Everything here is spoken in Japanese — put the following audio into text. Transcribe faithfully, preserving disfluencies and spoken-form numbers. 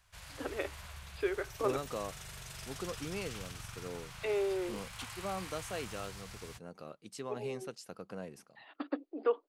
だね、中学校の。なんか僕のイメージなんですけど、えー、一番ダサいジャージのところってなんか一番偏差値高くないですか？ど